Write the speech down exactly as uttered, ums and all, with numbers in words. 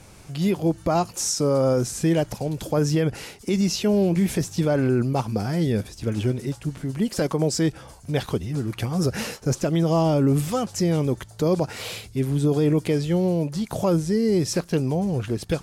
Gyroparts, euh, c'est la trente-troisième édition du festival Marmaille, festival jeune et tout public. Ça a commencé mercredi, le quinze, ça se terminera le vingt et un octobre et vous aurez l'occasion d'y croiser certainement, je l'espère